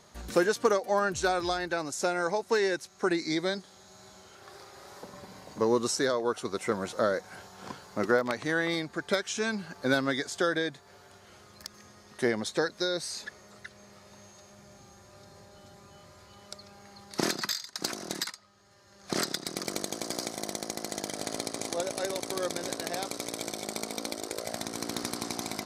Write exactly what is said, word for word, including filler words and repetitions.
So I just put an orange dotted line down the center. Hopefully it's pretty even, but we'll just see how it works with the trimmers. All right, I'm gonna grab my hearing protection and then I'm gonna get started. Okay, I'm gonna start this. Let it idle for a minute and a half.